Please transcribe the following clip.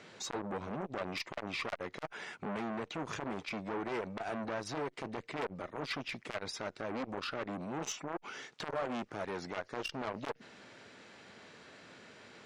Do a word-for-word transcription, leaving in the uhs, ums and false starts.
سەڵ بۆ هەموو دانیشتوانی شارەکە مەینەتی و خەمێکی گەورەیە بە ئەندازەیە کە دەکرێت بە ڕەوشێکی کارەساتاوی بۆ شاری مووسڵ و تەواوی پارێزگاکەش ناودێت.